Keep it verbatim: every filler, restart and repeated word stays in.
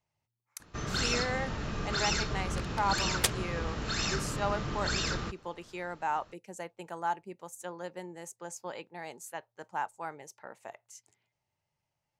Hear and recognize a problem with you is so important for people to hear about because I think a lot of people still live in this blissful ignorance that the platform is perfect.